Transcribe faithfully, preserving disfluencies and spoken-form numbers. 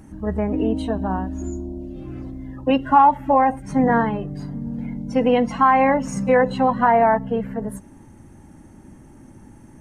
within each of us. We call forth tonight to the entire spiritual hierarchy for this